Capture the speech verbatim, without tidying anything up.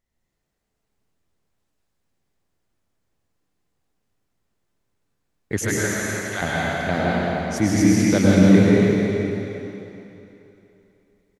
Exacto. Ah, claro. Sí, sí, sí, totalmente.